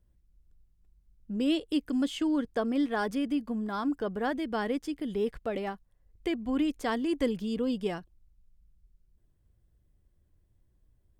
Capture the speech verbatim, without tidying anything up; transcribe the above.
में इक मश्हूर तमिल राजे दी गुमनाम कबरा दे बारे च इक लेख पढ़ेआ ते बुरी चाल्ली दलगीर होई गेआ।